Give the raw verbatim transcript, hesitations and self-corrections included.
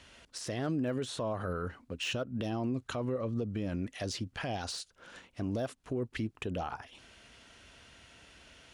Sam never saw her, but shut down the cover of the bin as he passed and left poor Peep to die.